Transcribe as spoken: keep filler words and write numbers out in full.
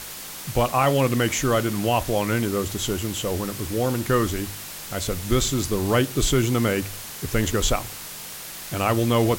But I wanted to make sure I didn't waffle on any of those decisions, so when it was warm and cozy, I said, this is the right decision to make if things go south. And I will know what